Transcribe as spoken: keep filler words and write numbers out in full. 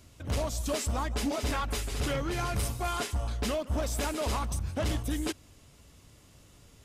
Post just like what not. Burial spot, no question, no hacks. Anything